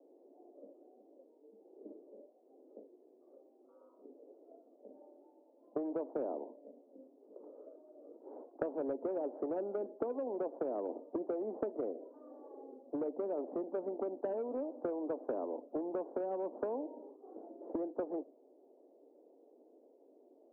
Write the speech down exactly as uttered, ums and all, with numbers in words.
Un doceavo. Entonces le queda al final del todo un doceavo. Y te dice que le quedan ciento cincuenta euros de un doceavo. Un doceavo son ciento cincuenta.